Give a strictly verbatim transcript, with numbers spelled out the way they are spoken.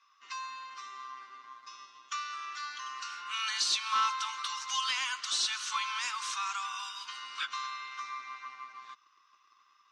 Nesse mar tão turbulento, cê foi meu farol.